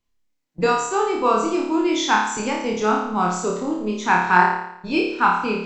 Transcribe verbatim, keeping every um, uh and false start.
داستان بازی خود شخصیت جان مارستون می‌چرخد. یک هفته